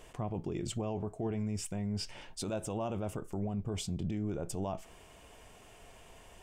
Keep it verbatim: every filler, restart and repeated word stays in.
probably as well recording these things. So that's a lot of effort for one person to do. That's a lot